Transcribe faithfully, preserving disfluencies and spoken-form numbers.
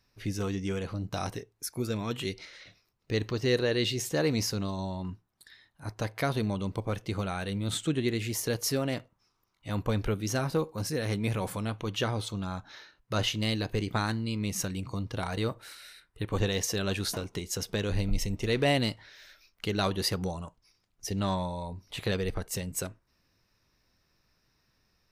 episodio di Ore Contate. Scusa, ma oggi per poter registrare mi sono attaccato in modo un po' particolare. Il mio studio di registrazione è un po' improvvisato. Considera che il microfono è appoggiato su una bacinella per i panni messa all'incontrario per poter essere alla giusta altezza. Spero che mi sentirei bene, che l'audio sia buono, se no cerca di avere pazienza.